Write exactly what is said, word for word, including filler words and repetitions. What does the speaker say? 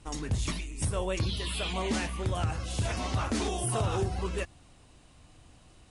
So ain't just a molecular. So